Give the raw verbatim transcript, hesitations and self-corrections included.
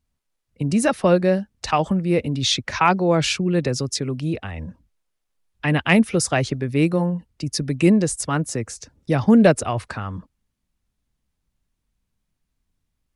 In dieser Folge tauchen wir in die Chicagoer Schule der Soziologie ein. Eine einflussreiche Bewegung, die zu Beginn des zwanzigsten Jahrhunderts aufkam.